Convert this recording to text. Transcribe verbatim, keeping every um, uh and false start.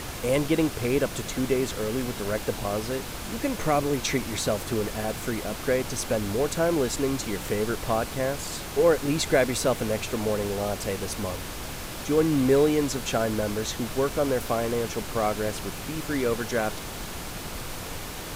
and getting paid up to two days early with direct deposit, you can probably treat yourself to an ad-free upgrade to spend more time listening to your favorite podcasts, or at least grab yourself an extra morning latte this month. Join millions of Chime members who work on their financial progress with fee-free overdraft